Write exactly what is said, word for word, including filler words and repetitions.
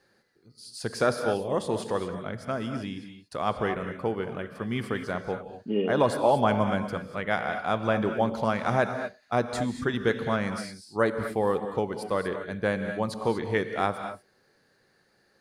successful or also struggling. Like, it's not easy to operate under COVID. Like for me, for example, yeah. I lost all my momentum. Like I, I've landed one client. I had I had two pretty big clients right before the COVID started, and then once COVID hit, I've